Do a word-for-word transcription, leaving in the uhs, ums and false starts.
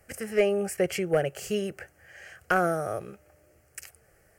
the things that you want to keep. Um,